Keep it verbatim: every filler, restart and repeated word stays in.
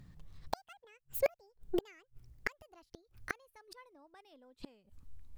એ કલ્પના સ્મૃતિ જ્ઞાન અંતર્દૃષ્ટિ અને સમજણનો બનેલો છે.